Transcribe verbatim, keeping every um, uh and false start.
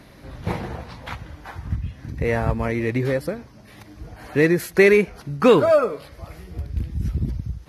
এয়া আমাৰ ৰেডি হৈ আছে ৰেডি ষ্টেডি গো